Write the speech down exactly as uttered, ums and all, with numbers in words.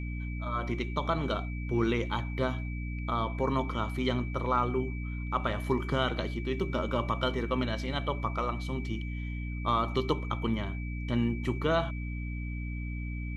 uh, di TikTok kan nggak boleh ada uh, pornografi yang terlalu apa ya vulgar kayak gitu, itu gak, gak bakal direkomendasiin atau bakal langsung ditutup uh, akunnya. Dan juga